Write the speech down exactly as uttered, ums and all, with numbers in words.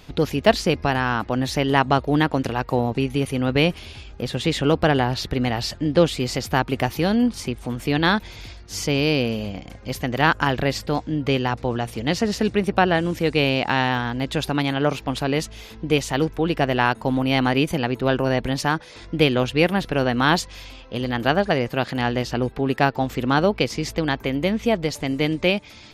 autocitarse para ponerse la vacuna contra la covid diecinueve, eso sí, solo para las primeras dosis. Esta aplicación, si funciona, se extenderá al resto de la población. Ese es el principal anuncio que han hecho esta mañana los responsables de Salud Pública de la Comunidad de Madrid en la habitual rueda de prensa de los viernes, pero además Elena Andradas, la directora general de Salud Pública, ha confirmado que existe una tendencia descendente